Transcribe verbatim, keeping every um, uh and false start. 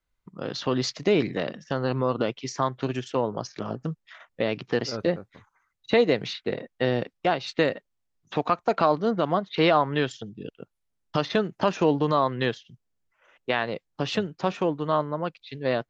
E, solisti değil de sanırım oradaki santurcusu olması lazım veya Evet, gitaristi. evet. Şey demişti, e, ya işte sokakta kaldığın zaman şeyi anlıyorsun diyordu. Taşın taş olduğunu anlıyorsun. Yani Evet. taşın taş olduğunu anlamak için veya